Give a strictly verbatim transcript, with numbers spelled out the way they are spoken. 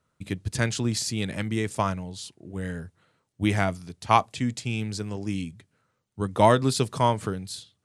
you could potentially see an N B A Finals where we have the top two teams in the league, regardless of conference,